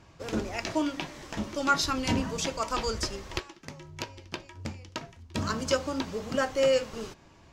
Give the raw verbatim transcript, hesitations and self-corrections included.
মানে এখন তোমার সামনে আমি বসে কথা বলছি, আমি যখন বগুলাতে